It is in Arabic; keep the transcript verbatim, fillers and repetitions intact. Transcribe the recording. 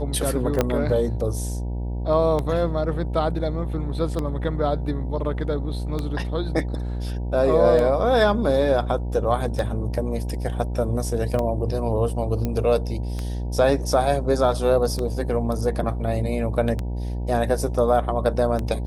ومش شوف عارف ايه المكان من وبتاع. بعيد بس. اه فاهم، عارف انت عادل امام في المسلسل لما كان بيعدي من بره كده يبص نظرة حزن. ايوه اه. ايوه، آه يا عم، ايه حتى الواحد يعني كان يفتكر حتى الناس اللي كانوا موجودين ومبقوش موجودين دلوقتي. صحيح صحيح بيزعل شوية، بس بيفتكر هما ازاي كانوا حنينين. وكانت يعني كانت ست الله يرحمها كانت دايما تحكي